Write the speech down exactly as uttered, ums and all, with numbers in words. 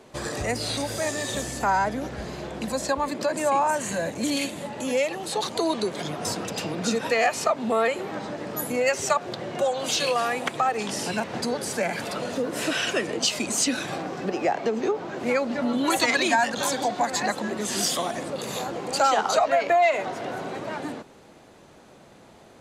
É super necessário e você é uma vitoriosa. E, e ele um sortudo, sortudo de ter essa mãe e essa ponte lá em Paris. Vai dar tudo certo. Ufa, mas é difícil. Obrigada, viu? Eu muito obrigada por você compartilhar comigo essa história. Tchau, tchau, tchau bebê.